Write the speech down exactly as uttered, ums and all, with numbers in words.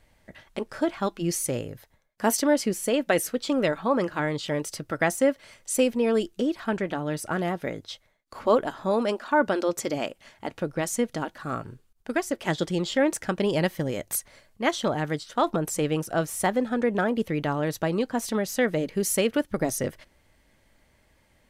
and could help you save. Customers who save by switching their home and car insurance to Progressive save nearly eight hundred dollars on average. Quote a home and car bundle today at progressive dot com. Progressive Casualty Insurance Company and Affiliates. National average twelve-month savings of seven hundred ninety-three dollars by new customers surveyed who saved with Progressive.